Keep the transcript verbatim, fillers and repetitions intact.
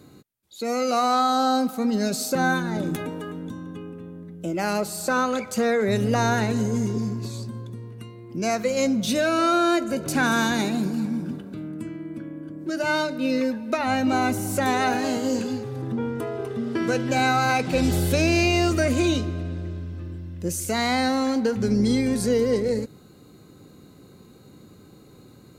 So long from your side in our solitary lives, never enjoyed the time without you by my side. But now I can feel the heat, the sound of the music.